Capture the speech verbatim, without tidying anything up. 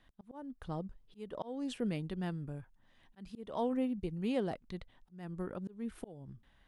Of one club he had always remained a member, and he had already been re-elected a member of the Reform.